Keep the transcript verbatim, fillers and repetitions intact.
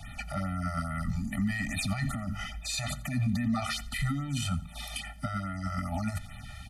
Euh, mais c'est vrai que certaines démarches pieuses euh, relèvent